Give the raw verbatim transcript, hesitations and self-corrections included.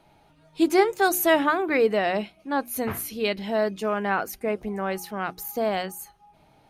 He didn't feel so hungry, though, not since he had heard drawn-out scraping noise from upstairs.